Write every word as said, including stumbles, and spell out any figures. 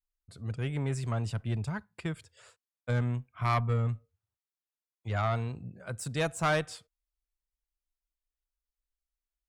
mit regelmäßig meine ich, ich habe jeden Tag gekifft, ähm, habe ja n- äh, zu der Zeit